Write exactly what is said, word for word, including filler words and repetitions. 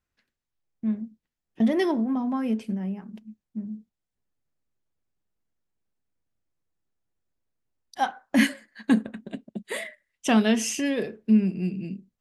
嗯，反正那个无毛猫也挺难养的。嗯。啊，长得是，嗯嗯嗯。